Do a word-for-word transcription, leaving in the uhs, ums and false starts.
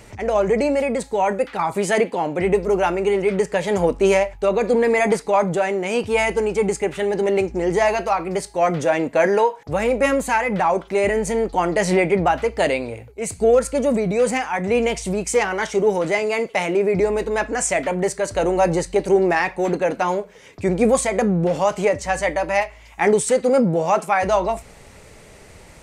And already मेरे Discord पे काफी सारी कॉम्पिटिटिव प्रोग्रामिंग के रिलेटेड डिस्कशन होती है, तो अगर तुमने मेरा डिस्कॉर्ड ज्वाइन नहीं किया है तो नीचे डिस्क्रिप्शन में तुम्हें लिंक मिल जाएगा, तो आके डिस्कॉर्ड ज्वाइन कर लो। वहीं पे हम सारे doubt clearance and contest related बातें करेंगे। इस कोर्स के जो वीडियोस हैं अर्ली नेक्स्ट वीक से आना शुरू हो जाएंगे एंड पहली वीडियो में तो मैं अपना सेटअप डिस्कस करूंगा जिसके थ्रू मैं कोड करता हूं, क्योंकि वो सेटअप बहुत ही अच्छा सेटअप है एंड उससे तुम्हें बहुत फायदा होगा।